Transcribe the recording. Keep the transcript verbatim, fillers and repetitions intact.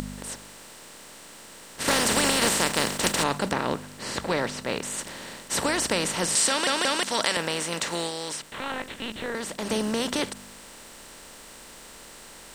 Friends, we need a second to talk about Squarespace. Squarespace has so many wonderful and amazing tools, product features, and they make it